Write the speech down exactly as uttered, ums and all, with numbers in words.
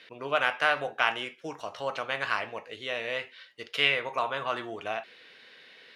มึงรู้เปล่านัด ถ้าวงการนี้พูดขอโทษแล้วแม่งหายหมด ไอ้เหี้ยเอ้ย เย็ดเข้ พวกเราแม่งฮอลลีวูดแล้ว